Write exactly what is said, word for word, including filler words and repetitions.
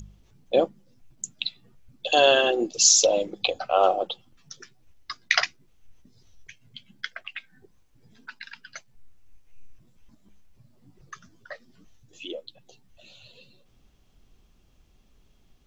Yep. And the same we can add